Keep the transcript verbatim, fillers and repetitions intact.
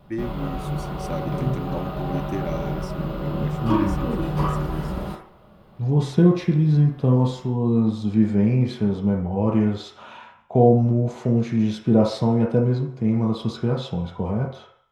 pego isso, assim, sabe? Tentando dar um tom literário, assim. Eu acho interessante pensar nisso. Você utiliza então as suas vivências, memórias, como fonte de inspiração e até mesmo tema das suas criações, correto?